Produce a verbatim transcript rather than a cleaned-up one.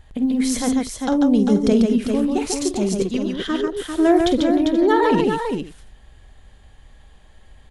And you said only the day before yesterday that you hadn't flirted in your life.